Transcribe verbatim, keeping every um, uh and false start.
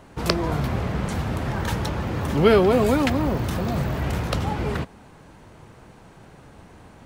Will, Will, Will, Will. Come on.